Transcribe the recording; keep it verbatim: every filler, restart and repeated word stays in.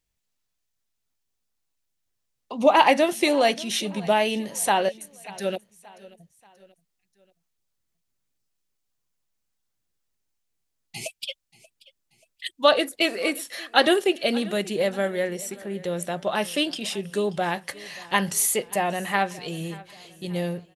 But I I don't feel like you should be buying salads at McDonald's. But it's it, it's I don't think anybody ever realistically does that. But I think you should go back and sit down and have a, you know,